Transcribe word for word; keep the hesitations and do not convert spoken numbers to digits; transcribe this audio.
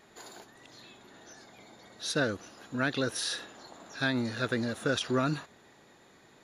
So, Raglath's hang, having her first run.